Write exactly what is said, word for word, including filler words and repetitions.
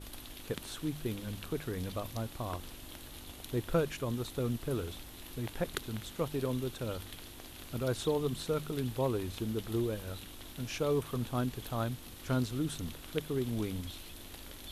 kept sweeping and twittering about my path. They perched on the stone pillars, they pecked and strutted on the turf, and I saw them circle in volleys in the blue air, and show from time to time translucent, flickering wings.